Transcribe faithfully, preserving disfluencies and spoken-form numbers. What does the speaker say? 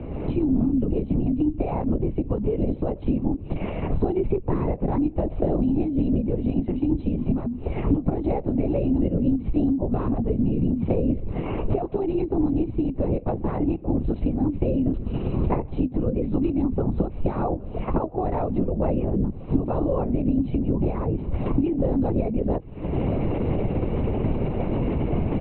de um do regimento interno desse Poder Legislativo, solicitar a tramitação em regime de urgência urgentíssima do projeto de lei número vinte e cinco barra dois mil e vinte e seis, que autoriza o município a repassar recursos financeiros a título de subvenção social ao Coral de Uruguaiana, no valor de vinte mil reais, visando a realização